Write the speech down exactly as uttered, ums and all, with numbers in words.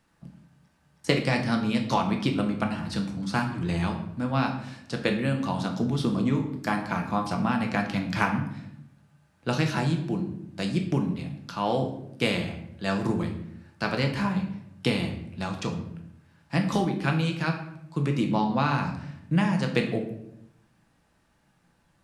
เศรษฐกิจทางนี้ก่อนวิกฤตเรามีปัญหาเชิงโครงสร้างอยู่แล้วไม่ว่าจะเป็นเรื่องของสังคมผู้สูงอายุการขาดความสามารถในการแข่งขันเราคล้ายๆญี่ปุ่นแต่ญี่ปุ่นเนี่ยเขาแก่แล้วรวยแต่ประเทศไทยแก่แล้วจนฉะนั้นโควิดครั้งนี้ครับคุณปิติมองว่าน่าจะเป็นโอกาส